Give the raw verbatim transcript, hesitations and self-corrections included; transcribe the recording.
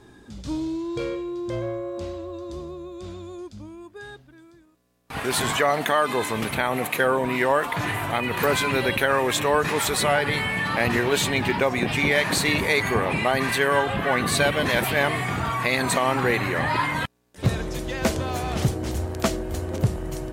This is John Cargo from the town of Cairo, New York. I'm the president of the Cairo Historical Society, and you're listening to W G X C Acra, ninety point seven F M, Hands On Radio.